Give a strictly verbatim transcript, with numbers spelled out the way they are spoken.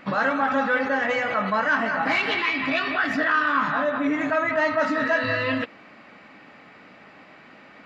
बारो माठो जोड़ीदार है या मरा है है कि नहीं टाइम पास रहा अरे बिजली का भी टाइम पास हो चल